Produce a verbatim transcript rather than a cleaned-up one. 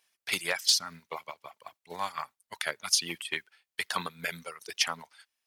P D Fs and blah, blah, blah, blah, blah. Okay, that's YouTube. Become a member of the channel.